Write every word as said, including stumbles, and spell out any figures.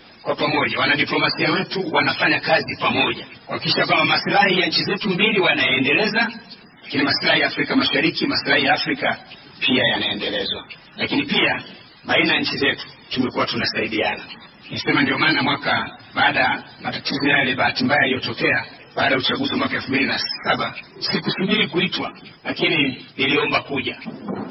kwa pamoja. Wanadiplomasia wetu wanafanya kazi pamoja kuhakikisha kwamba maslahi ya nchi zetu mbili wanaendeleza, lakini maslahi ya Afrika Mashariki, maslahi ya Afrika pia yanaendelezwa. Lakini pia baina ya nchi zetu tumekuwa tunasaidiana. Nisema ndio maana mwaka baada matatizo yale bahati mbaya yaliyotokea baada ya uchaguzi mwaka elfu mbili na saba sikusubiri kuitwa, lakini niliomba kuja.